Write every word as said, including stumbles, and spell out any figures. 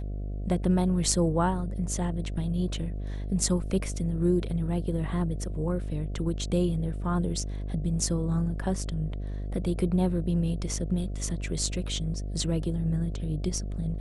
that the men were so wild and savage by nature, and so fixed in the rude and irregular habits of warfare to which they and their fathers had been so long accustomed, that they could never be made to submit to such restrictions as regular military discipline